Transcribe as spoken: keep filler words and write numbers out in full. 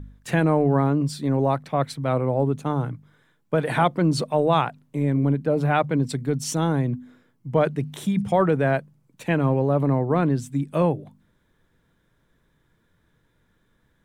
ten oh runs. You know, Locke talks about it all the time. But it happens a lot. And when it does happen, it's a good sign. But the key part of that ten oh, eleven oh run is the O.